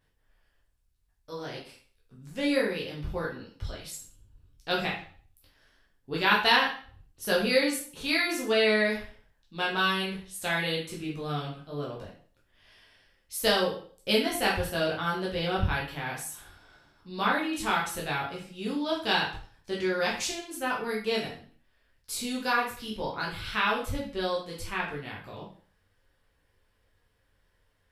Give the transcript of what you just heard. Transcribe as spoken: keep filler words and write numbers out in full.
Like, very important place. Okay, we got that? So here's here's where my mind started to be blown a little bit. So in this episode on the Bema podcast, Marty talks about if you look up the directions that were given to God's people on how to build the tabernacle,